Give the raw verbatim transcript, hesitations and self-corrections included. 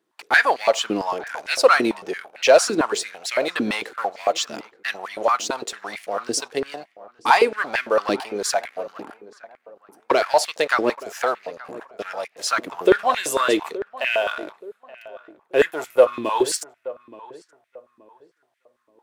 I haven't watched them in a long time. That's what I need to do. Jess has never seen them, so I need to make her watch them and rewatch them to reform this opinion. I remember liking the second one more, but I also think I like the third one more than I like the second one. The third one is like, uh, I think there's the most, the most, the most.